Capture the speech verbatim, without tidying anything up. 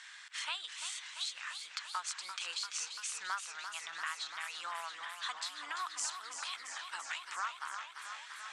Faith, she added, ostentatiously smothering an imaginary yawn, had you not spoken about my brother?